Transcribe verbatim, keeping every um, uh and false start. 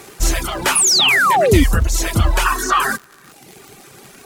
Represent a rock star. Every day represent a rock star.